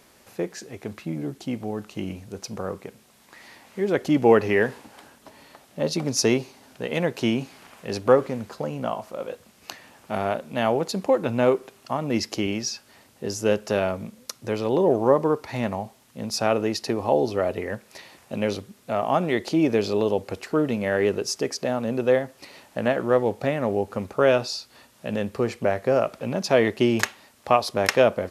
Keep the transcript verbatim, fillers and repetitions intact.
Fix a computer keyboard key that's broken. Here's our keyboard here. As you can see, the enter key is broken clean off of it. Uh, now what's important to note on these keys is that um, there's a little rubber panel inside of these two holes right here, and there's uh, on your key there's a little protruding area that sticks down into there, and that rubber panel will compress and then push back up, and that's how your key pops back up after